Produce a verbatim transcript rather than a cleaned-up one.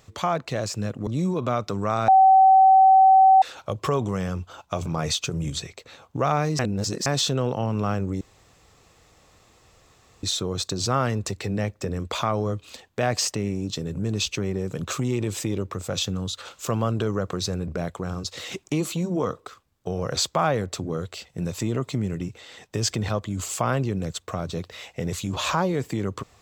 podcast network, you about the Rise, a program of Maestro Music. Rise is a national online resource designed to connect and empower backstage and administrative and creative theater professionals from underrepresented backgrounds. If you work or aspire to work in the theater community, this can help you find your next project. And if you hire theater professionals,